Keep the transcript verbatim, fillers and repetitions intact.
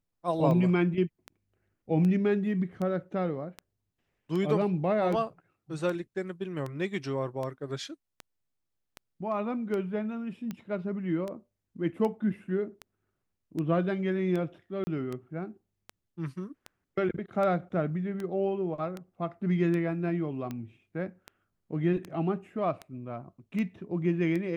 Allah Allah. Omni-Man diye, Omni-Man diye bir karakter var. Duydum Adam bayağı, ama özelliklerini bilmiyorum. Ne gücü var bu arkadaşın? bu adam gözlerinden ışın çıkartabiliyor ve çok güçlü. Uzaydan gelen yaratıkları dövüyor falan. Hı hı. Böyle bir karakter. Bir de bir oğlu var. Farklı bir gezegenden yollanmış işte. O ge- amaç şu aslında. Git o gezegeni